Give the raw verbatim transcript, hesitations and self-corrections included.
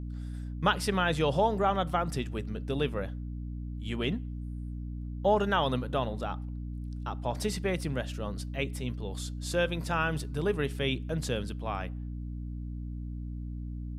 Maximise your home ground advantage with McDelivery. You in? Order now on the McDonald's app. At participating restaurants, eighteen plus. Serving times, delivery fee and terms apply.